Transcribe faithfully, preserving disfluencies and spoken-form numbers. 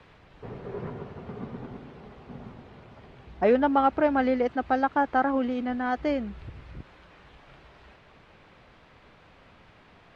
Ayun na mga pre, maliliit na palaka. Tara, huliin na natin.